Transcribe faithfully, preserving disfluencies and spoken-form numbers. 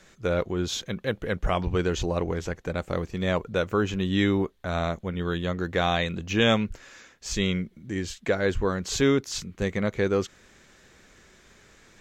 that was, and, and, and probably there's a lot of ways I could identify with you now, that version of you uh, when you were a younger guy in the gym, seeing these guys wearing suits and thinking, okay, those